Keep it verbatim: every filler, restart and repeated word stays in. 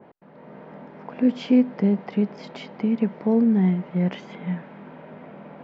включи т тридцать четыре полная версия